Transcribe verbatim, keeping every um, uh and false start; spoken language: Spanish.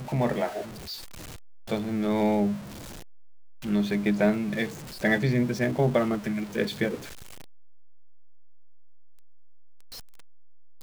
como relajantes. Entonces no, no sé qué tan, tan eficientes sean como para mantenerte despierto.